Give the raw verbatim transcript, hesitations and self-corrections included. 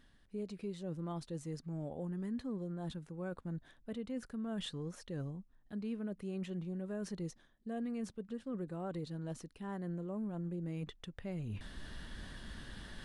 The education of the masters is more ornamental than that of the workman, but it is commercial still, and even at the ancient universities, learning is but little regarded unless it can in the long run be made to pay.